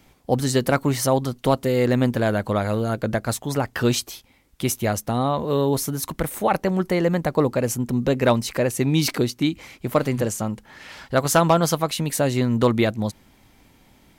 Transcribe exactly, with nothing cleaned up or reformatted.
optzeci de track-uri și să audă toate elementele alea de acolo. Dacă, dacă asculți la căști chestia asta, o să descoperi foarte multe elemente acolo care sunt în background și care se mișcă, știi? E foarte interesant. Dacă o să am bani, o să fac și mixaj în Dolby Atmos.